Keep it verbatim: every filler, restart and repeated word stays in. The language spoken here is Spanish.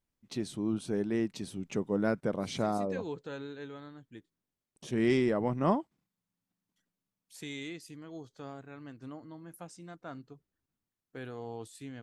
leche, su dulce de leche, su chocolate Sí, sí te rallado. gusta el, el banana split. Sí, ¿a vos no? Sí, sí me gusta realmente. No, no me fascina tanto, pero sí me